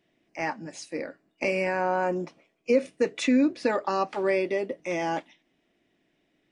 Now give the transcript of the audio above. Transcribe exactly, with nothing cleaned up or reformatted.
atmosphere. And if the tubes are operated at